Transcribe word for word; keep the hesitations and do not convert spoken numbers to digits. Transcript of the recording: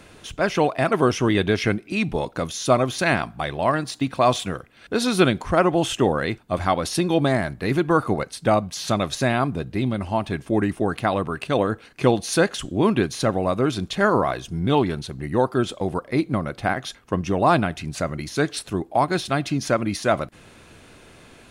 Special Anniversary Edition ebook of Son of Sam by Lawrence D. Klausner. This is an incredible story of how a single man, David Berkowitz, dubbed Son of Sam, the demon-haunted forty-four caliber killer, killed six, wounded several others, and terrorized millions of New Yorkers over eight known attacks from July nineteen seventy-six through August nineteen seventy-seven.